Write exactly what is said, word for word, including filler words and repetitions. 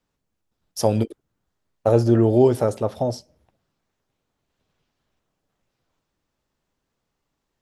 C'est en euros. Ça reste de l'euro et ça reste la France.